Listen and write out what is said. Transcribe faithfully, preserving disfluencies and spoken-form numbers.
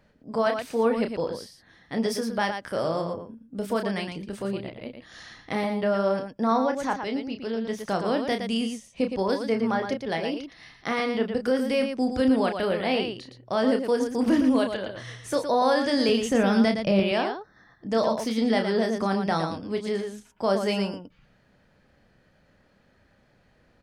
got four hippos. And this is back uh, before the nineties, before he died, right? And uh, now what's happened, people have discovered that these hippos, they've multiplied, and because they poop in water, right? All hippos poop in water. So all the lakes around that area, the oxygen level has gone down, which is causing